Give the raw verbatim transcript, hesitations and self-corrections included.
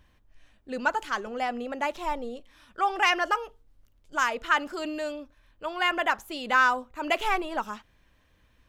หรือมาตรฐานโรงแรมนี้มันได้แค่นี้โรงแรมเราต้องหลายพันคืนนึงโรงแรมระดับสี่ดาวทำได้แค่นี้เหรอคะ